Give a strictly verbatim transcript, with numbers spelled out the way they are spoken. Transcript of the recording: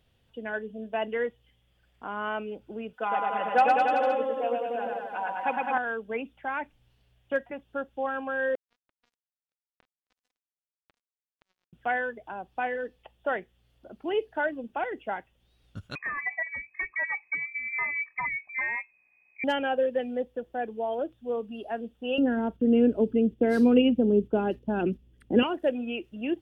and artisan vendors. Um, we've got a uh, Cub Car racetrack, circus performers, fire, uh, fire, sorry, police cars and fire trucks. None other than Mister Fred Wallace will be emceeing our afternoon opening ceremonies, and we've got um, an awesome youth